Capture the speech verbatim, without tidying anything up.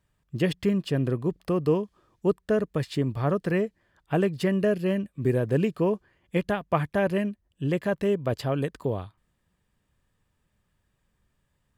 ᱡᱟᱥᱴᱤᱱ ᱪᱚᱱᱫᱨᱚᱜᱩᱯᱛᱚ ᱫᱚ ᱩᱛᱛᱚᱨᱼᱯᱚᱥᱪᱤᱢ ᱵᱷᱟᱨᱚᱛ ᱨᱮ ᱟᱞᱮᱠᱡᱟᱱᱰᱟᱨ ᱨᱮᱱ ᱵᱤᱨᱟᱹᱫᱟᱹᱞᱤ ᱠᱚ ᱮᱴᱟᱜ ᱯᱟᱦᱴᱟ ᱨᱮᱱ ᱞᱮᱠᱟᱛᱮᱭ ᱵᱟᱪᱷᱟᱣ ᱞᱮᱫ ᱠᱚᱣᱟ ᱾